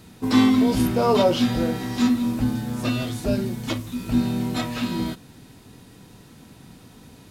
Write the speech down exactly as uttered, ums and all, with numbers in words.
устала ждать, замерзают.